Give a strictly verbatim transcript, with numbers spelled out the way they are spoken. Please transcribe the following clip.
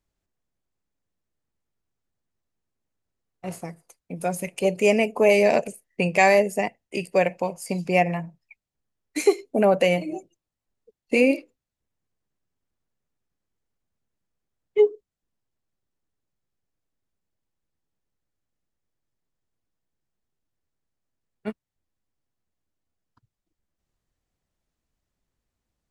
Exacto. Entonces, ¿qué tiene cuello sin cabeza y cuerpo sin pierna? Una botella. ¿Sí?